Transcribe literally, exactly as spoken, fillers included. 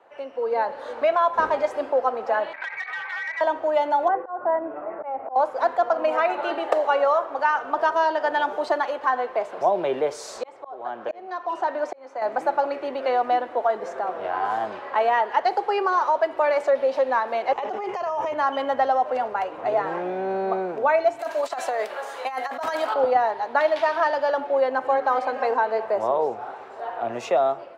din po yan. May mga packages din po kami dyan. lang po yan ng one thousand pesos at kapag may higher T V po kayo, mag magkakalaga na lang po siya ng eight hundred pesos. Wow, may less. Yes po. Yun nga po ang sabi ko sa inyo, sir. Basta pag may T V kayo, meron po kayo discount. Yan. Ayan. At ito po yung mga open for reservation namin. At ito po yung karaoke namin na dalawa po yung mic. Ayan. Mm. Wireless na po siya, sir. Ayan, abangan nyo po yan. Dahil nagkakahalaga lang po yan ng four thousand five hundred pesos. Wow. Ano siya?